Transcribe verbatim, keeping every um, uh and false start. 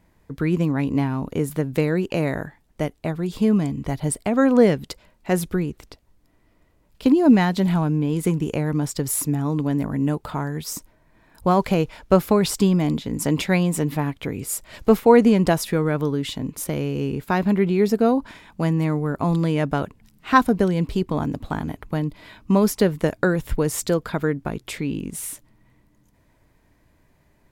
breathing right now is the very air that every human that has ever lived has breathed. Can you imagine how amazing the air must have smelled when there were no cars? Well, okay, before steam engines and trains and factories, before the Industrial Revolution, say five hundred years ago, when there were only about half a billion people on the planet, when most of the earth was still covered by trees.